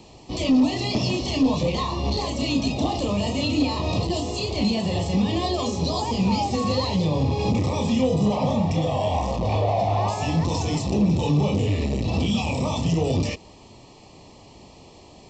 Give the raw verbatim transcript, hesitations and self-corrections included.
Te mueve y te moverá. Las veinticuatro horas del día, los siete días de la semana, los doce meses del año. Radio Guamantla ciento seis punto nueve, la radio que...